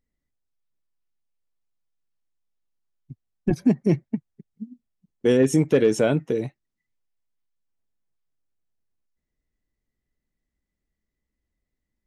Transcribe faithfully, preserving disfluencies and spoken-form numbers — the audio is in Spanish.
Es interesante.